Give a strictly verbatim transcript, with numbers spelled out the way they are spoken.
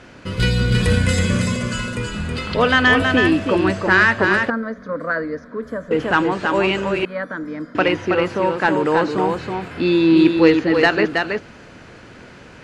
Hola Nancy, Hola Nancy, ¿cómo está? ¿Cómo está nuestro radio? Escuchas, estamos, estamos hoy en un día también precioso, precioso caluroso, caluroso y, y pues, pues darles, darles